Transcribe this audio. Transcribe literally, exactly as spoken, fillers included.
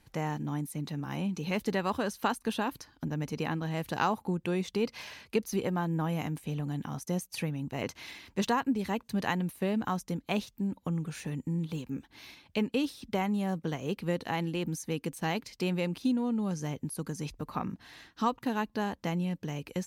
Der neunzehnten Mai. Die Hälfte der Woche ist fast geschafft. Und damit ihr die andere Hälfte auch gut durchsteht, gibt's wie immer neue Empfehlungen aus der Streaming-Welt. Wir starten direkt mit einem Film aus dem echten, ungeschönten Leben. In Ich, Daniel Blake wird ein Lebensweg gezeigt, den wir im Kino nur selten zu Gesicht bekommen. Hauptcharakter Daniel Blake ist